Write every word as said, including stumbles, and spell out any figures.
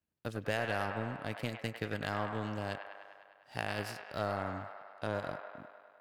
of a bad album. I can't think of an album that has um, a